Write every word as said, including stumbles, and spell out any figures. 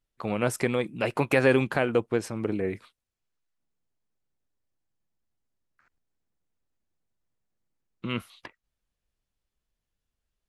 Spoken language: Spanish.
Como no es que no hay, no hay con qué hacer un caldo, pues hombre, le digo. "Mm,